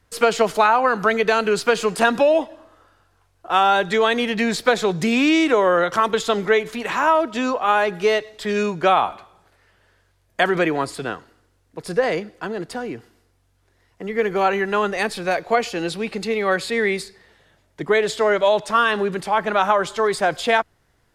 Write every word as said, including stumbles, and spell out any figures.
special flower and bring it down to a special temple? Uh, do I need to do a special deed or accomplish some great feat? How do I get to God? Everybody wants to know. Well, today, I'm going to tell you. And you're going to go out of here knowing the answer to that question as we continue our series, The Greatest Story of All Time. We've been talking about how our stories have chapters.